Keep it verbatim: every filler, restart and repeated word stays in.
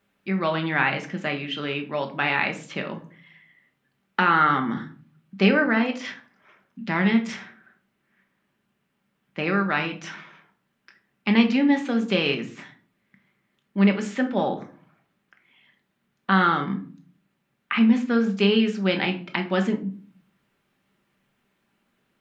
You're rolling your eyes because I usually rolled my eyes too. Um, they were right. Darn it. They were right. And I do miss those days when it was simple. Um, I miss those days when I, I wasn't